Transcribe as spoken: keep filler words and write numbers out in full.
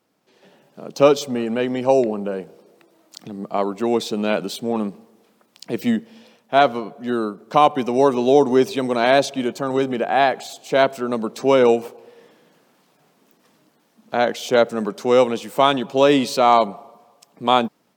uh, touched me and made me whole one day. And I rejoice in that this morning. If you have a, your copy of the Word of the Lord with you, I'm going to ask you to turn with me to Acts chapter number twelve. Acts chapter number twelve. And as you find your place, I mind